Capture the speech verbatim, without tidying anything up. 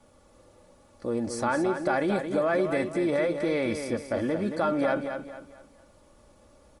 तो इंसानी तारीख गवाही देती है कि इससे पहले भी कामयाब